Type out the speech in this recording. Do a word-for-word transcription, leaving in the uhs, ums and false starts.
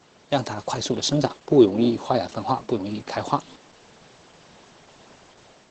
让它快速的生长，不容易花芽分化，不容易开花。